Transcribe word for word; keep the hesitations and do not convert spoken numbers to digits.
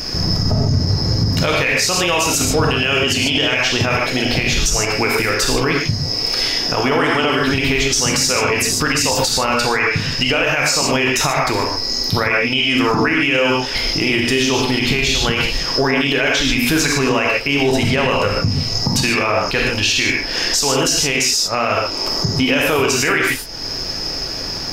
Okay, something else that's important to note is you need to actually have a communications link with the artillery. Uh, we already went over communications links, so it's pretty self-explanatory. You got to have some way to talk to them, right? You need either a radio, you need a digital communication link, or you need to actually be physically like able to yell at them to uh, get them to shoot. So in this case, uh, the F O is very